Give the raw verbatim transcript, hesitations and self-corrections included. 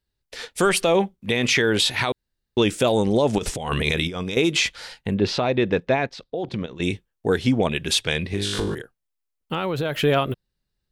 First, though, Dan shares how he fell in love with farming at a young age and decided that that's ultimately where he wanted to spend his career. I was actually out in